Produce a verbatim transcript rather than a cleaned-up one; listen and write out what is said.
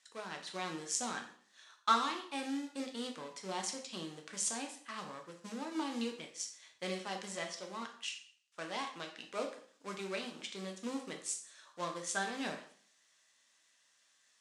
scribes round the sun, I am enabled to ascertain the precise hour with more minuteness than if I possessed a watch, for that might be broken or deranged in its movements, while the sun and earth